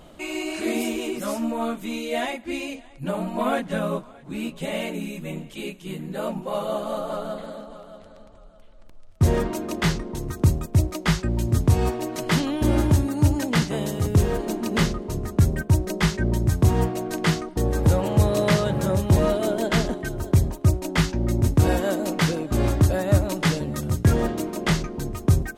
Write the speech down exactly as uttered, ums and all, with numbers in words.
No more V I P, no more dough. We can't even kick it no more.